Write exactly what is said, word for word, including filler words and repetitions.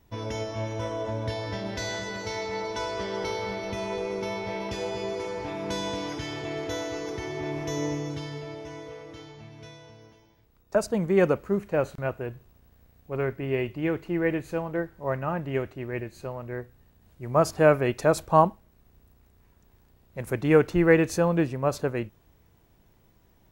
Testing via the proof test method, whether it be a D O T rated cylinder or a non-D O T rated cylinder, you must have a test pump. And for D O T rated cylinders, you must have a